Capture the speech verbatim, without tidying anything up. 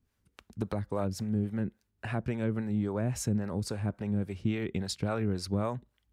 the Black Lives Movement happening over in the U S and then also happening over here in Australia as well.